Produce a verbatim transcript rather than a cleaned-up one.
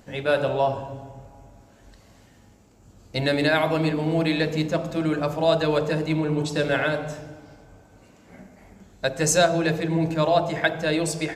عباد الله، إن من أعظم الأمور التي تقتل الأفراد وتهدم المجتمعات التساهل في المنكرات حتى يصبح